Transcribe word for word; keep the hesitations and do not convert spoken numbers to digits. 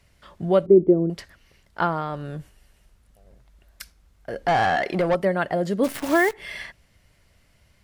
what they don't, um, uh, you know, what they're not eligible for.